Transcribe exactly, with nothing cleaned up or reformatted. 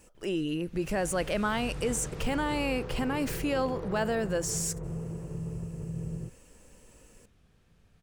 because like, am I, is, can I, can I feel whether the